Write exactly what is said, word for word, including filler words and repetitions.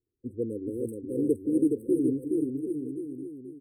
When the Lord undefeated king